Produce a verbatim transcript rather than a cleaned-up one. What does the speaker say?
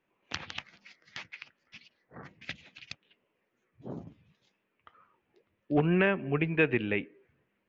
உண்ண முடிந்ததில்லை.